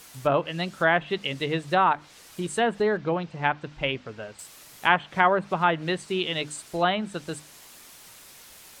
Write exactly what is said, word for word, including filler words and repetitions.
boat and then crash it into his dock. He says they are going to have to pay for this. Ash cowers behind Misty and explains that this